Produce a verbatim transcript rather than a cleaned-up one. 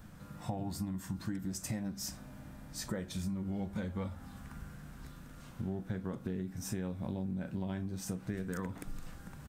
holes in them from previous tenants, scratches in the wallpaper. The wallpaper up there, you can see along that line just up there, they're all